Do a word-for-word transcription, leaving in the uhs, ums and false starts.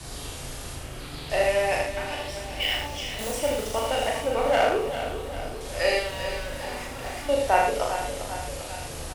آه، الناس اللي بتفضل اكل بره قوي، آه، الاكل بتاع البيت اكتر.